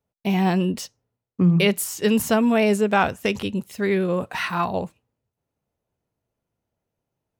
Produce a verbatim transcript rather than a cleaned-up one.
And mm-hmm. it's in some ways about thinking through how